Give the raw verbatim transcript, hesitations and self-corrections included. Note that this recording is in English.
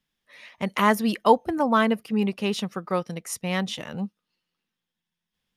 And as we open the line of communication for growth and expansion,